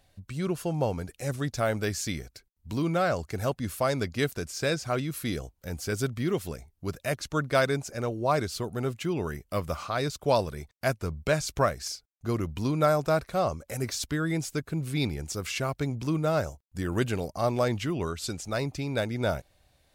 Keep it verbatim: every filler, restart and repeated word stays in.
beautiful moment every time they see it. Blue Nile can help you find the gift that says how you feel and says it beautifully, with expert guidance and a wide assortment of jewelry of the highest quality at the best price. Go to Blue Nile dot com and experience the convenience of shopping Blue Nile, the original online jeweler since nineteen ninety-nine.